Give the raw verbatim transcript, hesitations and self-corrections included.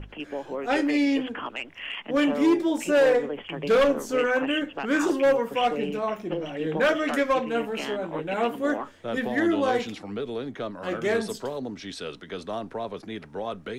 people who are I mean, is coming. And when so people, people say, really don't surrender, this is what we're fucking talking about here. Never give up, never surrender. Now, if we're, if you're like, from middle income earners is the problem, she says, because nonprofits need a broad base.